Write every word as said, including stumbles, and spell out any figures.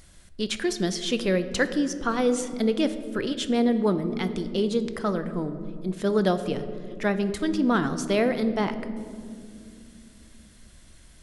Each Christmas, she carried turkeys, pies, and a gift for each man and woman at the Aged Colored Home in Philadelphia, driving twenty miles there and back.